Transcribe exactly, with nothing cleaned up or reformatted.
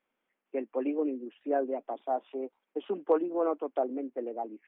que el polígono industrial de Apasase es un polígono totalmente legalizado.